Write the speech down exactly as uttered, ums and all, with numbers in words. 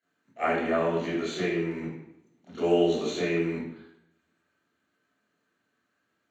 ideology, the same goals, the same